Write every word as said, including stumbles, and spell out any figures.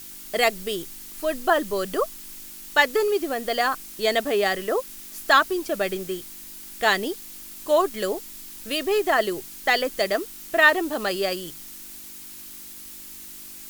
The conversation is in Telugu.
రగ్బీ ఫుట్బాల్ బోర్డు పద్దెనిమిది వందల ఎనభై ఆరులో స్థాపించబడింది, కానీ కోడ్లో విభేదాలు తలెత్తడం ప్రారంభమయ్యాయి.